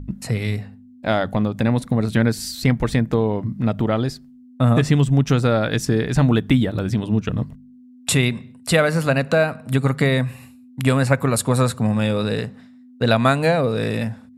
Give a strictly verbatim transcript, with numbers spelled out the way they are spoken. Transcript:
Sí. Uh, cuando tenemos conversaciones cien por ciento naturales, uh-huh. decimos mucho esa, ese, esa muletilla, la decimos mucho, ¿no? Sí. Sí, a veces la neta, yo creo que yo me saco las cosas como medio de, de la manga o de...